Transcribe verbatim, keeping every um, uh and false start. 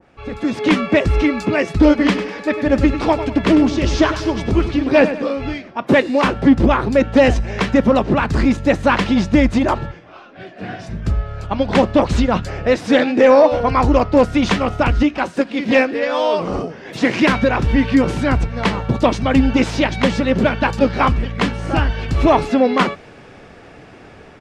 C'est tout ce qui me baisse, qui me blesse de vie. L'effet de vie trempe tout bouge et chaque jour je brûle ce qui me reste de vie. Appelle-moi le but par mes tests. Développe la tristesse à qui je dédie la... À mon gros toxina, S N D O. En ma roulotte aussi, je suis nostalgique à ceux qui viennent des hauts. J'ai rien de la figure sainte. Pourtant je m'allume des cierges, mais je les plains d'attre gramme virgule cinq. Force mon mat.